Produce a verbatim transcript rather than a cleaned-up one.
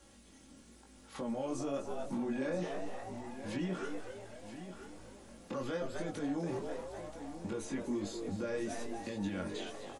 Famosa mulher, vir, Provérbios trinta e um, versículos dez em diante.